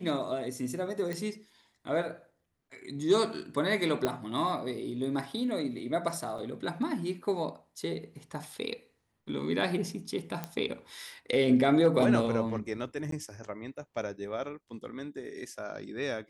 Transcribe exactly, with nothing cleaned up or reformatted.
no, eh, sinceramente vos decís, a ver, eh, yo poner que lo plasmo, ¿no? Eh, Y lo imagino y, y me ha pasado, y lo plasmas y es como, che, está feo. Lo mirás y decís, che, está feo. En cambio, Bueno, pero cuando... porque no tenés esas herramientas para llevar puntualmente esa idea